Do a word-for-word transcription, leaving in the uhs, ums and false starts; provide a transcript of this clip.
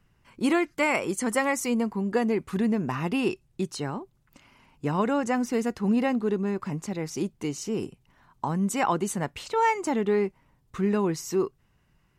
이럴 때 이 저장할 수 있는 공간을 부르는 말이 있죠. 여러 장소에서 동일한 구름을 관찰할 수 있듯이 언제 어디서나 필요한 자료를 불러올 수